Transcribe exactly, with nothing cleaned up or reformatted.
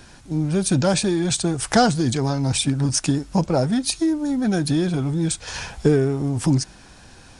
rzeczy da się jeszcze w każdej działalności ludzkiej poprawić i miejmy nadzieję, że również funkcje